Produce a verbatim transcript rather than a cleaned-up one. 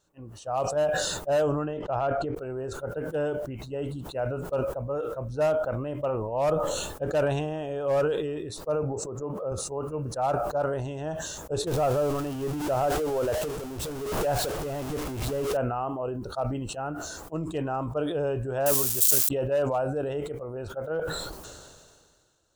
इंकशाफ है। उन्होंने कहा कि परवेज़ खट्टक पीटीआई की क़यादत पर कब्ज़ा करने पर गौर कर रहे हैं और इस पर वो सोचो सोचो विचार कर रहे हैं। इसके साथ साथ उन्होंने ये भी कहा कि वो इलेक्शन कमीशन से कह सकते हैं कि पीटीआई का नाम और इंतखाबी निशान उनके नाम पर जो है वो रजिस्टर किया जाए। वाज़ेह रहे कि परवेज़ खट्टक